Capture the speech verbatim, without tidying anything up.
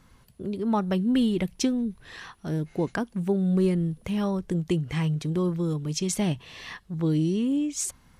những cái món bánh mì đặc trưng uh, của các vùng miền theo từng tỉnh thành chúng tôi vừa mới chia sẻ với